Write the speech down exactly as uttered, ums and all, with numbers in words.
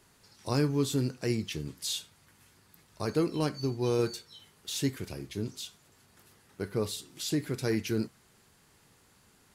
I was an agent. I don't like the word secret agent, because secret agent